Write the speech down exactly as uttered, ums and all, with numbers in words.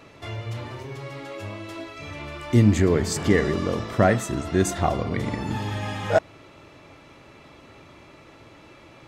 Enjoy scary low prices this Halloween.